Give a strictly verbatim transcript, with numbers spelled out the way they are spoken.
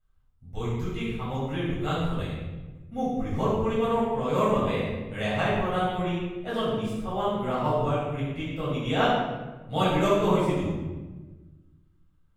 বৈদ্যুতিক সামগ্ৰীৰ দোকানখনে মোক বৃহৎ পৰিমাণৰ ক্ৰয়ৰ বাবে ৰেহাই প্ৰদান কৰি এজন নিষ্ঠাৱান গ্ৰাহক হোৱাৰ কৃতিত্ব নিদিয়াত মই বিৰক্ত হৈছিলোঁ।